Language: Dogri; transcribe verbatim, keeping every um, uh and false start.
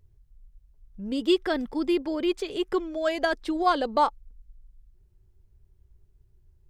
मिगी कनकु दी बोरी च इक मोए दा चूहा लब्भा।